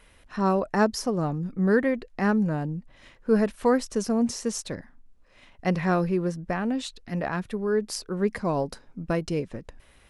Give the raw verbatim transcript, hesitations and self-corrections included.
how Absalom murdered Amnon, who had forced his own sister, and how he was banished and afterwards recalled by David.